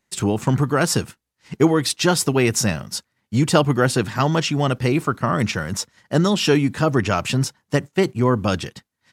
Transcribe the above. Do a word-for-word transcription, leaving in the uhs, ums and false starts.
tool from Progressive. It works just the way it sounds. You tell Progressive how much you want to pay for car insurance, and they'll show you coverage options that fit your budget.